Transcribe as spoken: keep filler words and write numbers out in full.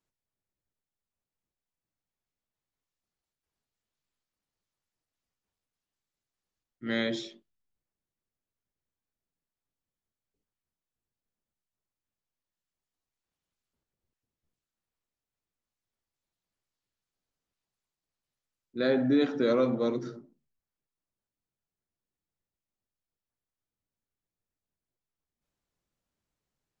ماشي. لا، اديني اختيارات برضه.